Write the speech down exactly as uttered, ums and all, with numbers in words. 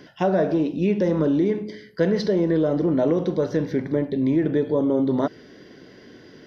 ಹಾಗಾಗಿ ಈ ಟೈಮಲ್ಲಿ ಕನಿಷ್ಠ ಏನಿಲ್ಲ ಅಂದರೂ ನಲವತ್ತು ಪರ್ಸೆಂಟ್ ಫಿಟ್ಮೆಂಟ್ ನೀಡಬೇಕು ಅನ್ನೋ ಒಂದು